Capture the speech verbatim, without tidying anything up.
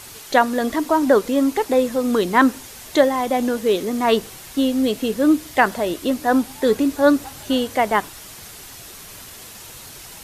Trong lần tham quan đầu tiên cách đây hơn mười năm, trở lại Đại Nội Huế lần này, chị Nguyễn Thị Hưng cảm thấy yên tâm, tự tin hơn khi cài đặt